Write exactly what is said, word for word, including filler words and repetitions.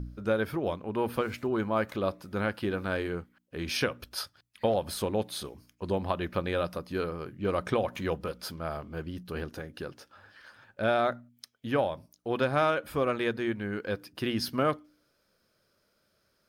därifrån. Och då förstår ju Michael att den här killen är ju, är ju köpt av Sollozzo. Och de hade ju planerat att göra, göra klart jobbet med, med Vito helt enkelt. Uh, ja, och det här föranleder ju nu ett krismöte